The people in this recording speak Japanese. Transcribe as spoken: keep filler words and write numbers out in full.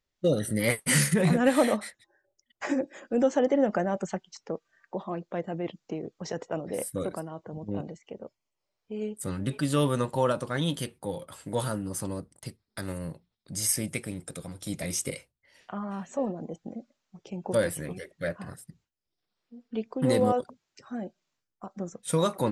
そうですね。あ、なるほど。運動されてるのかなとさっきちょっとご飯をいっぱい食べるっていうおっしゃってたので、そうかそうです。なと思ったんもう、ですけど。えー、その陸上部のコーラとかに結構ご飯のそのて、あの、自炊テクニックとかも聞いたりして、ああ、そうなんですね。健康そうですね、的そうで。結構やってはい。ますね。陸上で、もうは、はい。あ、どうぞ。小学校の